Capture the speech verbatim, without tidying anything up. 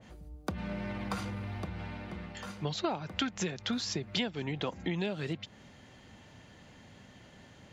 Bonsoir à toutes et à tous et bienvenue dans Une heure et l'épisode.